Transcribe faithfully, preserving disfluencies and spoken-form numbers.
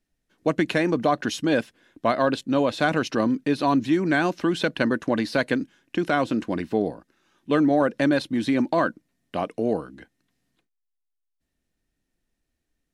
What Became of Doctor Smith by artist Noah Satterstrom is on view now through September twenty-second, two thousand twenty-four. Learn more at m s museum art dot org.